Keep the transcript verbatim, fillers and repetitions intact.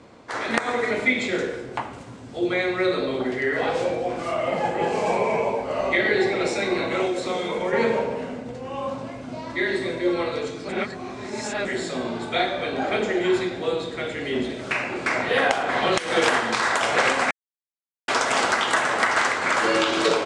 And now we're going to feature Old Man Rhythm over here. Gary's going to sing a good old song for you. Gary's going to do one of those country songs back when country music was country music. Yeah. One of the good ones.